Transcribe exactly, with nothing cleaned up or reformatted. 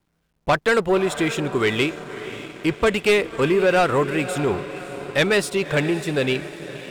పట్టణ పోలీస్ స్టేషన్కు వెళ్లి ఇప్పటికే ఒలివెరా రోడ్రిగ్స్ను ఎంఎస్టీ ఖండించిందని